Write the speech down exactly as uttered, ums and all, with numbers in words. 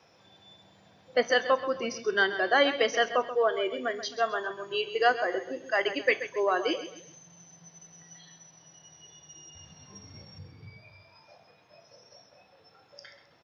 పెసరపప్పు తీసుకున్నాను కదా, ఈ పెసరపప్పు అనేది మంచిగా మనము నీట్గా కడిగి కడిగి పెట్టుకోవాలి.